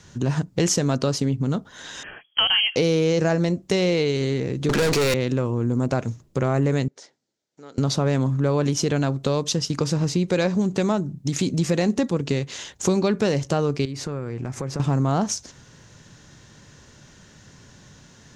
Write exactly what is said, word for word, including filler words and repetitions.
la- él se mató a sí mismo, ¿no? Eh, realmente yo creo que lo, lo mataron, probablemente. No, no sabemos. Luego le hicieron autopsias y cosas así, pero es un tema difi- diferente porque fue un golpe de estado que hizo eh, las Fuerzas Armadas.